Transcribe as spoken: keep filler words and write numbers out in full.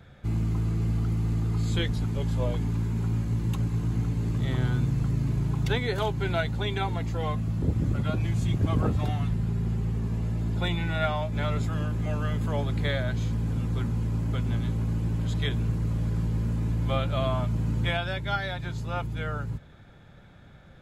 Six, it looks like. And I think it helped and I cleaned out my truck. I got new seat covers on, cleaning it out. Now there's more room for all the cash I'm put, putting in it. Just kidding. But uh, yeah, that guy I just left there,